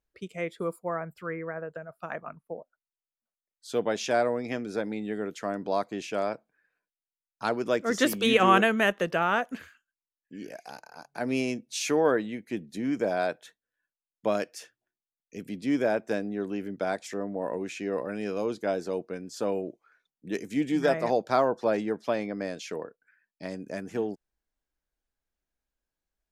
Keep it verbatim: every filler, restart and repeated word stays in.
P K to a four on three rather than a five on four. So by shadowing him, does that mean you're going to try and block his shot? I would like or to just see be on him at the dot. Yeah, I mean, sure, you could do that, but if you do that, then you're leaving Backstrom or Oshie or, or any of those guys open. So if you do that right. the whole power play, you're playing a man short, and and he'll